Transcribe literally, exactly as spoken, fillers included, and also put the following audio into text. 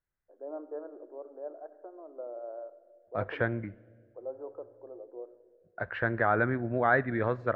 دايما بيعمل الادوار اللي هي الاكشن ولا ولا كل اكشنجي. ولا جوكر في كل الادوار؟ اكشنجي عالمي ومو عادي بيهزر